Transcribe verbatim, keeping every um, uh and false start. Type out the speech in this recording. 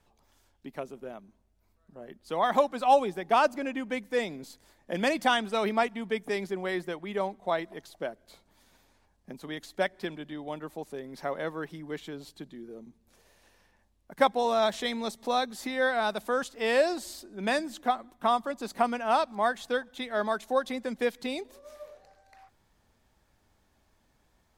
because of them, right? So our hope is always that God's going to do big things. And many times, though, he might do big things in ways that we don't quite expect. And so we expect him to do wonderful things however he wishes to do them. A couple uh, shameless plugs here. Uh, the first is the men's co- conference is coming up March thirteenth or March fourteenth and fifteenth.